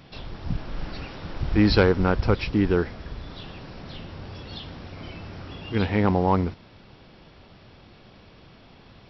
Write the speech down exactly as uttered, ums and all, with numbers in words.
These I have not touched either. I'm going to hang them along the